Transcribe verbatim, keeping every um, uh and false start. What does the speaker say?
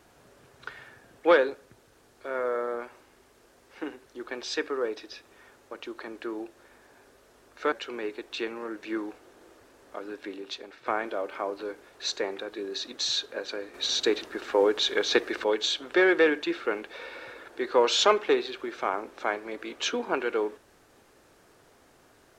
Well, uh, you can separate it, what you can do, first to make a general view of the village and find out how the standard is. It's, as I stated before, it's uh, said before, it's very, very different, because some places we found, find maybe two hundred old